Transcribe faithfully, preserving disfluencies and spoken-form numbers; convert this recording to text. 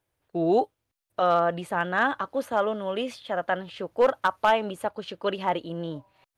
Ku, eee, di sana aku selalu nulis catatan syukur apa yang bisa kusyukuri hari ini.